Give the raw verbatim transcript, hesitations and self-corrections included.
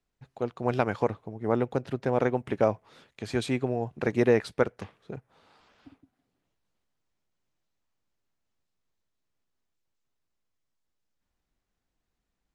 cuál como es la mejor, como que igual lo encuentro un tema re complicado, que sí o sí como requiere de expertos. Sí,